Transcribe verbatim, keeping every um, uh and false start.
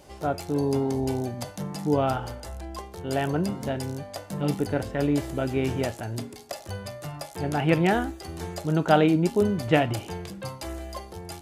satu buah lemon dan daun peterseli sebagai hiasan. Dan akhirnya menu kali ini pun jadi.